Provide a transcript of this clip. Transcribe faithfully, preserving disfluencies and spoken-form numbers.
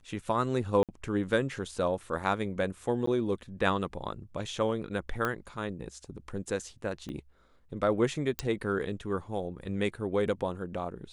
She fondly hoped to revenge herself for having been formerly looked down upon by showing an apparent kindness to the Princess Hitachi, and by wishing to take her into her home and make her wait upon her daughters.